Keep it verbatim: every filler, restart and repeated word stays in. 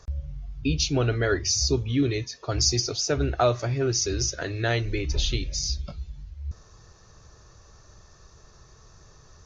Each monomeric subunit consists of seven alpha helices and nine beta sheets.